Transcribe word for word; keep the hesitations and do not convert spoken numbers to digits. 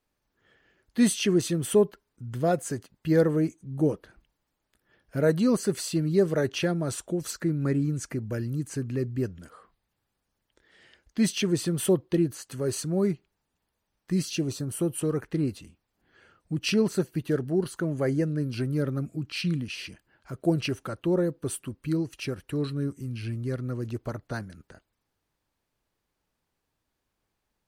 тысяча восемьсот двадцать первый год. Родился в семье врача Московской Мариинской больницы для бедных. тысяча восемьсот тридцать восьмой — тысяча восемьсот сорок третий. Учился в Петербургском военно-инженерном училище, окончив которое поступил в чертежную инженерного департамента.